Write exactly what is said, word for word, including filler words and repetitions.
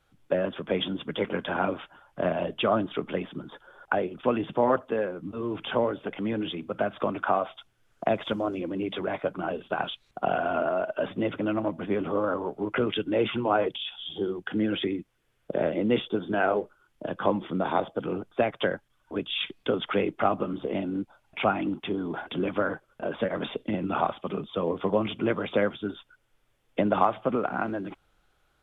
beds for patients, in particular to have uh, joints replacements. I fully support the move towards the community, but that's going to cost extra money, and we need to recognise that. Uh, a significant number of people who are recruited nationwide to community uh, initiatives now uh, come from the hospital sector, which does create problems in trying to deliver a service in the hospital. So if we're going to deliver services in the hospital and in the